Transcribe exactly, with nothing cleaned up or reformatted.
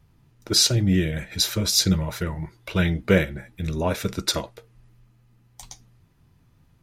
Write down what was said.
The same year his first cinema film, playing Ben in "Life at the Top".